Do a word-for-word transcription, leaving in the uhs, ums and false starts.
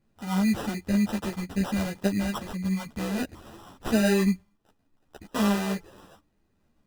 on symptoms such as nutritional or fitness or something like that. So uh,